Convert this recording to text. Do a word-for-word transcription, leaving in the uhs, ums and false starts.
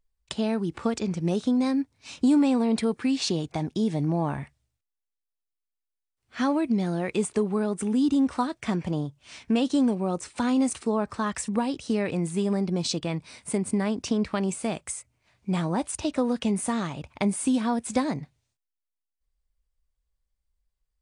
care we put into making them, you may learn to appreciate them even more. Howard Miller is the world's leading clock company, making the world's finest floor clocks right here in Zeeland, Michigan since nineteen twenty-six. Now let's take a look inside and see how it's done.